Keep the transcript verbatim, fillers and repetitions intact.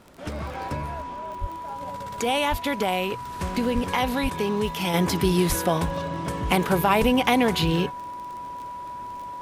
Day after day, doing everything we can to be useful and providing energy